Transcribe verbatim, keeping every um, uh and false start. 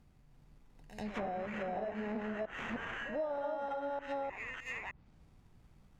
Okay. Whoa.